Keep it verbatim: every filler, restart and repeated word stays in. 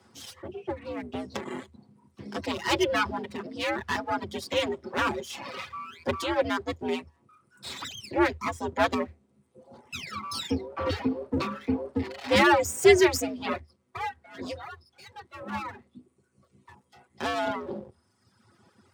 How did your hair get here? Okay, I did not want to come here. I wanted to stay in the garage. But you would not let me. You're an awful brother. There are scissors in here. You... Um...